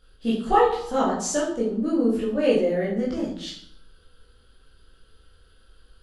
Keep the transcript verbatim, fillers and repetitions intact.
He quite thought something moved away there in the ditch.